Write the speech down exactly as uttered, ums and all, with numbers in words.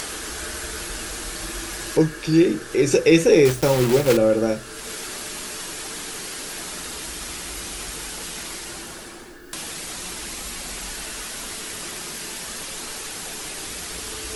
Ok, ese, ese está muy bueno, la verdad.